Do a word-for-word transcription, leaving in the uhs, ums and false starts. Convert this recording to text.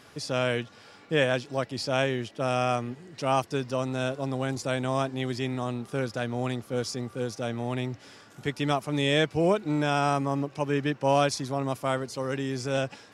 So, yeah, like you say, he was um, drafted on the on the Wednesday night, and he was in on Thursday morning, first thing Thursday morning. I picked him up from the airport, and um, I'm probably a bit biased. He's one of my favourites already as a